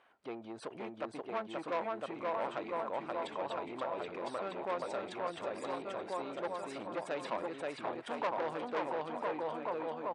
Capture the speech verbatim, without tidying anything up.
仍然屬於特別關注個關注個係嗰係採取以外嘅相關制裁措施，目前嘅制裁嘅制裁，中國過去對過去對過去對過去。